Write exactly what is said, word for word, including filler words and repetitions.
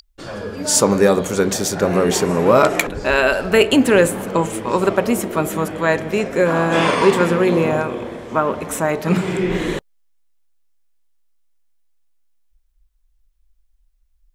Some of the other presenters have done very similar work. Uh, the interest of, of the participants was quite big, uh, which was really, uh, well, exciting.